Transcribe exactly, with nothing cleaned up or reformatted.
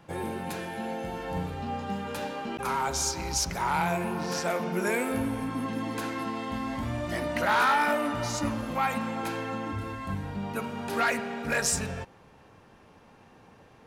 I see skies of blue and clouds of white, the bright blessed